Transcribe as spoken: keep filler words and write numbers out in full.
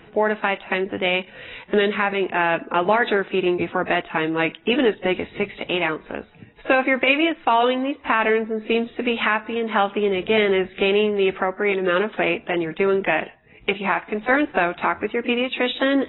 four to five times a day, and then having a, a larger feeding before bedtime, like even as big as six to eight ounces. So if your baby is following these patterns and seems to be happy and healthy and, again, is gaining the appropriate amount of weight, then you're doing good. If you have concerns, though, talk with your pediatrician